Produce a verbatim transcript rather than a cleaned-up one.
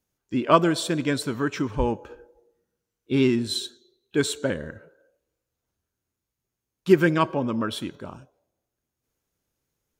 The other sin against the virtue of hope is despair, giving up on the mercy of God.